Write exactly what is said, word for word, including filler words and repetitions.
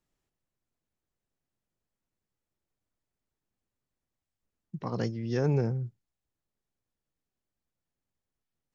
Par la Guyane.